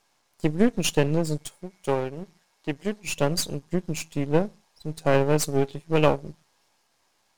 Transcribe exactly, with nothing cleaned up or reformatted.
Die Blütenstände sind Trugdolden, die Blütenstands- und Blütenstiele sind teilweise rötlich überlaufen.